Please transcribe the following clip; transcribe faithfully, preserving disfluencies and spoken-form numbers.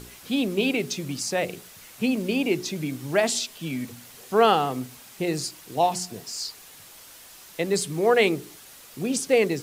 He needed to be saved. He needed to be rescued from his lostness. And this morning, we stand as